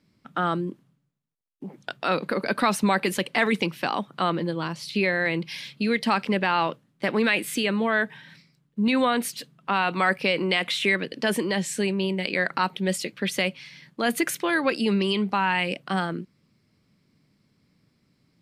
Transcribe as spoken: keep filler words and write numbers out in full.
um, across markets, like everything fell um, in the last year. And you were talking about that we might see a more nuanced uh, market next year, but it doesn't necessarily mean that you're optimistic per se. Let's explore what you mean by um,